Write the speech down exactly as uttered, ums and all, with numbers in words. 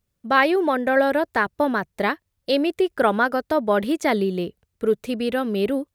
ବାୟୁମଣ୍ଡଳର ତାପମାତ୍ରା, ଏମିତି କ୍ରମାଗତ ବଢ଼ି ଚାଲିଲେ, ପୃଥିବୀର ମେରୁ